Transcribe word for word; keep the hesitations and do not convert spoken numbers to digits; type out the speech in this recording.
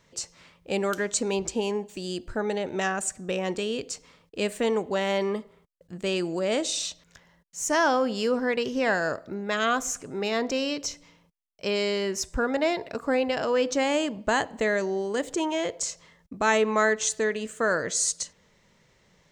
in order to maintain the permanent mask mandate if and when they wish. So you heard it here. Mask mandate is permanent according to O H A, but they're lifting it by March thirty-first.